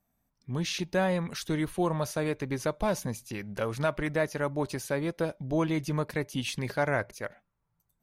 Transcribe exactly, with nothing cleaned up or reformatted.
Мы считаем, что реформа Совета Безопасности должна придать работе Совета более демократичный характер.